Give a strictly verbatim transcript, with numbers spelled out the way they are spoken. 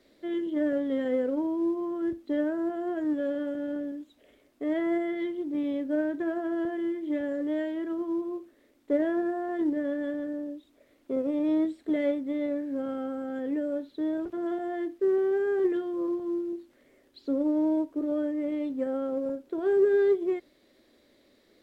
su krovė geltona žemė.